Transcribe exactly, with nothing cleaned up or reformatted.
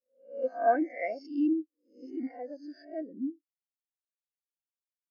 Der Freund rät ihm, sich dem Kaiser zu stellen.